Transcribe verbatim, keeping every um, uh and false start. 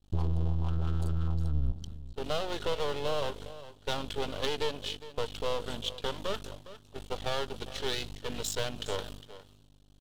So now we got our log down to an eight inch by twelve inch timber with the heart of the tree in the center.